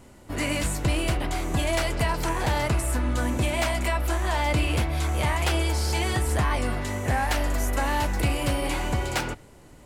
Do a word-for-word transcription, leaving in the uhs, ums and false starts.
Весь мир не говори со мной, не говори. Я исчезаю, раз, два, три.